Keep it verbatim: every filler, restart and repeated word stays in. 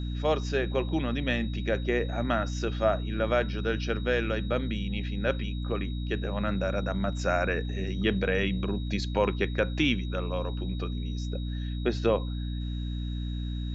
Forse qualcuno dimentica che Hamas fa il lavaggio del cervello ai bambini fin da piccoli, che devono andare ad ammazzare eh, gli ebrei brutti, sporchi e cattivi dal loro punto di vista. Questo